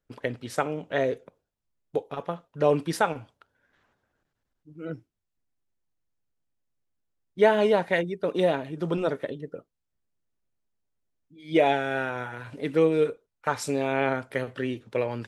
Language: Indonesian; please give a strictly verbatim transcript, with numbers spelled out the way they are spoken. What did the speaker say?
Bukan pisang, eh bo- apa? Daun pisang. Mm. Ya, ya kayak gitu. Ya, itu bener kayak gitu. Iya, itu khasnya Kepri, Kepulauan